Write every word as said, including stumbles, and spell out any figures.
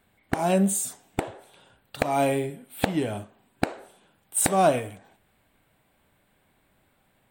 Eins, drei, vier, zwei.